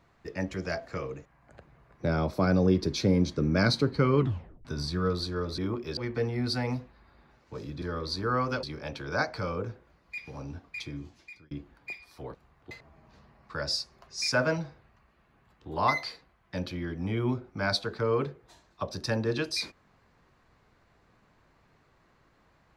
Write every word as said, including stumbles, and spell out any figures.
to enter that code. Now finally, to change the master code, the zero zero zero is what we've been using. What you do, zero zero, that you enter that code, one, two, three, four. Press seven, lock, enter your new master code, up to ten digits.